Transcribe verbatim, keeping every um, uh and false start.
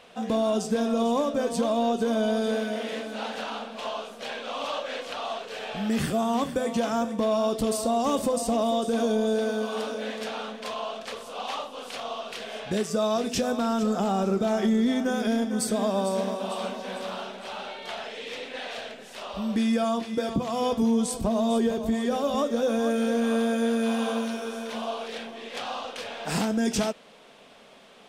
باز دلو به جاده میخوام بگم با تو صاف و ساده بذار که من اربعین امسال بیام به پابوس پای پیاده همه